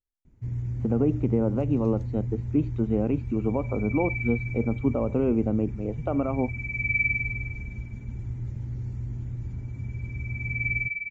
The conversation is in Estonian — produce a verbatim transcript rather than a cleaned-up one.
Seda kõike teevad vägivallatsejatest Kristuse ja ristiusu vastased lootuses, et nad suudavad röövida meilt meie südamerahu